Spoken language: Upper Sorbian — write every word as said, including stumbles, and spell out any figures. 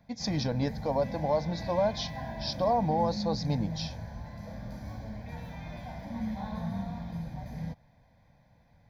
Nic hižo nětko wo tym rozmyslować, što móhło so změnić.